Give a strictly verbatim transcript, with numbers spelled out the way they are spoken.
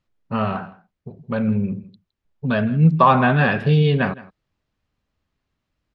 อ่ามันเหมือนตอนนั้นอ่ะที่หนัง